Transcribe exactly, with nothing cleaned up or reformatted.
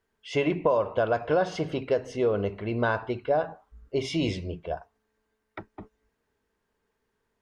Si riporta la classificazione climatica e sismica.